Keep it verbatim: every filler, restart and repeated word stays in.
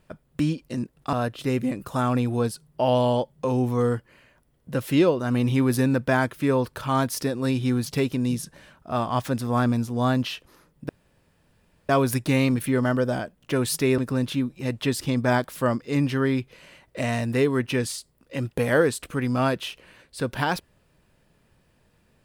beat, and uh, Jadeveon Clowney was all over the field. I mean, he was in the backfield constantly. He was taking these uh, offensive linemen's lunch. That was the game, if you remember that. Joe Staley McGlinchey had just came back from injury, and they were just embarrassed pretty much. So pass